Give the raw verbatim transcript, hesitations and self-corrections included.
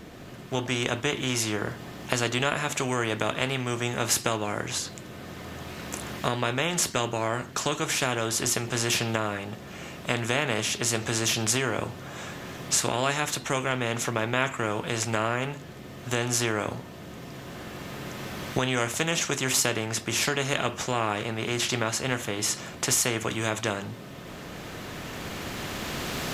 will be a bit easier, as I do not have to worry about any moving of spell bars. On my main spell bar, Cloak of Shadows is in position nine, and Vanish is in position zero, so all I have to program in for my macro is nine, then zero. When you are finished with your settings, be sure to hit Apply in the H D Mouse interface to save what you have done.